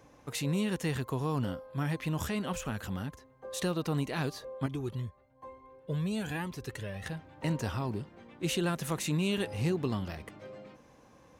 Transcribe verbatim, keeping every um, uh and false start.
Vaccineren tegen corona, maar heb je nog geen afspraak gemaakt? Stel dat dan niet uit, maar doe het nu. Om meer ruimte te krijgen en te houden, is je laten vaccineren heel belangrijk.